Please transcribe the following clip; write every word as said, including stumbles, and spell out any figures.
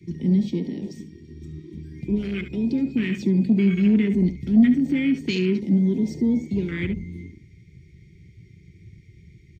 initiatives. While our outdoor classroom could be viewed as an unnecessary stage in a little school's yard,